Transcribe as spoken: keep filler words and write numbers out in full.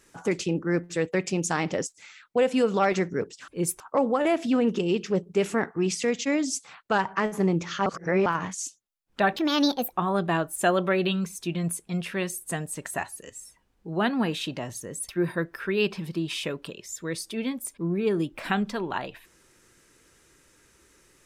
thirteen groups or thirteen scientists? What if you have larger groups? Is, or what if you engage with different researchers, but as an entire class? Doctor Manny is all about celebrating students' interests and successes. One way she does this through her Creativity Showcase, where students really come to life.